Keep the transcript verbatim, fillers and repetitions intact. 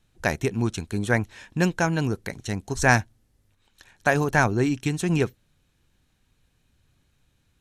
cải thiện môi trường kinh doanh, nâng cao năng lực cạnh tranh quốc gia. Tại hội thảo lấy ý kiến doanh nghiệp